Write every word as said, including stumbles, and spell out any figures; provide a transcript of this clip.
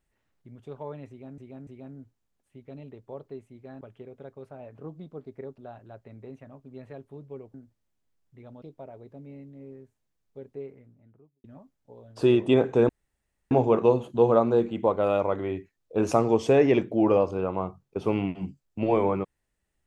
y muchos jóvenes sigan, sigan, sigan, sigan el deporte y sigan cualquier otra cosa, el rugby, porque creo que la, la tendencia, ¿no? Bien sea el fútbol o digamos que Paraguay también es fuerte en, en rugby, ¿no? O en, Sí, o tiene, en- tenemos dos, dos grandes equipos acá de rugby, el San José y el Curda se llama, que son muy buenos.